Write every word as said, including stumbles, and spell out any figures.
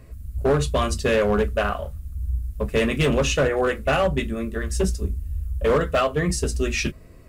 corresponds to aortic valve. Okay, and again, what should aortic valve be doing during systole? Aortic valve during systole should